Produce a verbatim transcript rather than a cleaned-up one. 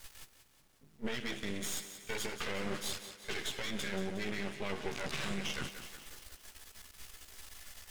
Maybe these desert birds could explain to him the meaning of life without ownership.